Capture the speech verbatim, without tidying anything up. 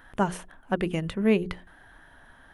Thus I began to read.